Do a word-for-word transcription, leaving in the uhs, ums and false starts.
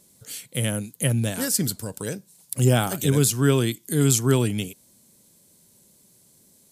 and and that. Yeah, it seems appropriate. Yeah, it, it was really it was really neat.